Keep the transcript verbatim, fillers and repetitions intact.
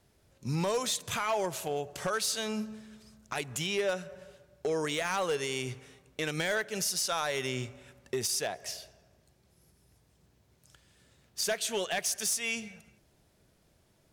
most powerful person, idea, or reality in American society is sex. Sexual ecstasy